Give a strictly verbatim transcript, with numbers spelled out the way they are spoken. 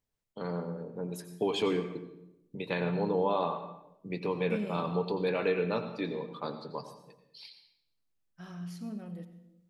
うん、なんですか、交渉力みたいなものは認める、あ、ええ。求められるなっていうのを感じますね。ああ、そうなんです。